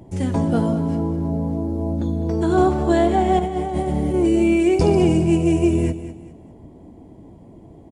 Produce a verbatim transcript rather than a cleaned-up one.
Step off the way.